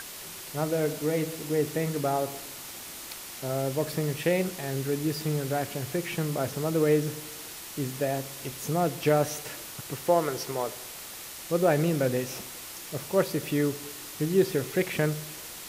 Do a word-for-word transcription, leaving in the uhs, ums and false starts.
Another great, great thing about uh, voxing a chain and reducing your drive train friction by some other ways is that it's not just a performance mode. What do I mean by this? Of course, if you reduce your friction,